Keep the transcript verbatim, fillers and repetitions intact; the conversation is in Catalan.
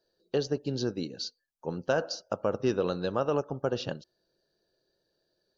és de quinze dies, comptats a partir de l'endemà de la compareixença.